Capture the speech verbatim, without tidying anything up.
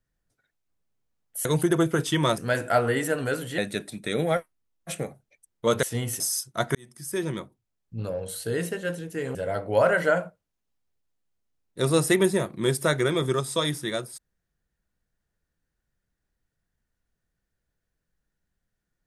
Eu confio depois pra ti, mas Mas a laser é no mesmo é dia? dia trinta e um, acho, meu. Eu até Sim, sim. acredito que seja, meu. Não sei se é dia trinta e um. Era agora já? Eu só sei, mas assim, ó, meu Instagram, meu, virou só isso, tá ligado?